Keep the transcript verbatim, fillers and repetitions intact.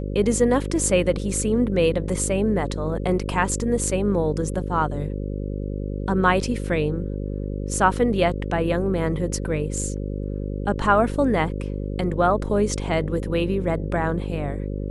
It is enough to say that he seemed made of the same metal and cast in the same mold as the Father. A mighty frame, softened yet by young manhood's grace, a powerful neck, and well-poised head with wavy red-brown hair,